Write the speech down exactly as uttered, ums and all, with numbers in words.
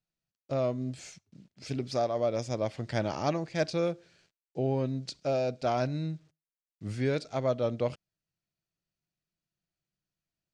Ähm, Philipp sagt aber, dass er davon keine Ahnung hätte. Und äh, dann wird aber dann doch